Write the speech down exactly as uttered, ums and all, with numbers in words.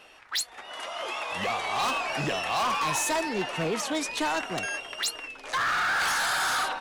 Yeah, yeah. I suddenly crave Swiss chocolate.